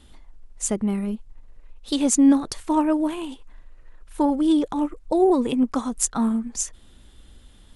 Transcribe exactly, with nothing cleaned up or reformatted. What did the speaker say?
said Mary. "He is not far away, for we are all in God's arms."